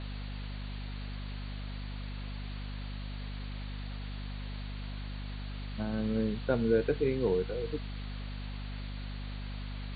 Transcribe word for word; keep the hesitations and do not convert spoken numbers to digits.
À, tầm giờ trước khi đi ngủ tớ thích